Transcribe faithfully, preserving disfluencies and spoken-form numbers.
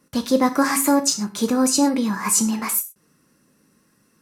敵爆破装置の起動準備を始めます。